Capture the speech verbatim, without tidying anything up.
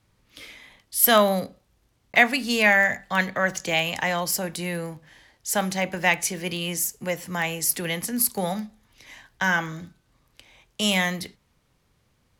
So every year on Earth Day, I also do some type of activities with my students in school. Um, and